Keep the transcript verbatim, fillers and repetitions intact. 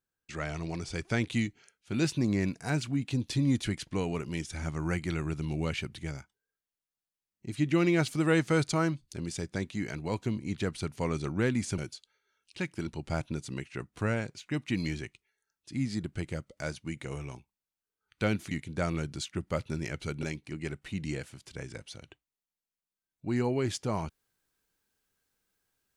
Ray, and I want to say thank you for listening in as we continue to explore what it means to have a regular rhythm of worship together. If you're joining us for the very first time, let me say thank you and welcome. Each episode follows a really simple notes. Click the little pattern. It's a mixture of prayer, scripture, and music. It's easy to pick up as we go along. Don't forget you can download the script button in the episode link. You'll get a P D F of today's episode. We always start